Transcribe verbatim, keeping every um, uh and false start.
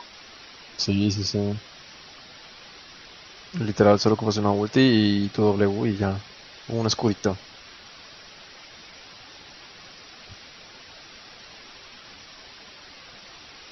Sí, sí, sí. Literal, solo ocupas una ulti y tu W y ya. Un escudito.